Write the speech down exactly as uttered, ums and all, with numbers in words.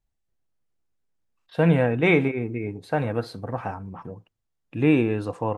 ثانية، ليه ليه ليه ثانية بس بالراحة يا عم محمود. ليه زفارة؟